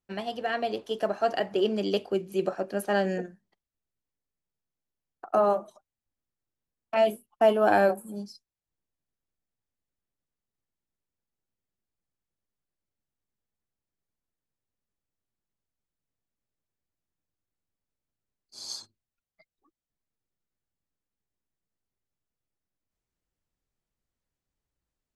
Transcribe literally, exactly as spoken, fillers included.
لما هاجي بعمل الكيكه بحط قد ايه من الليكويد دي؟ بحط مثلا. اه. حلو حلو قوي.